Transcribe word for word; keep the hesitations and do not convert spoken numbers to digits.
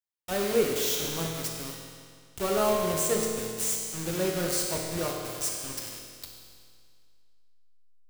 I wish, O my Master, to allow me assistance in the labors of the office.